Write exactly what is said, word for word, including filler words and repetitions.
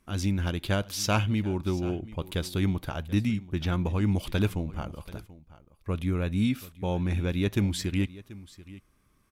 از این حرکت سهمی برده و پادکست‌های متعددی به جنبه‌های مختلف اون پرداختن. رادیو ردیف با محوریت موسیقی